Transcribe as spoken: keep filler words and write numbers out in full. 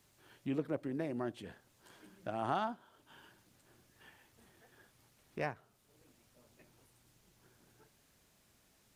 You're looking up your name, aren't you? Uh-huh. Yeah.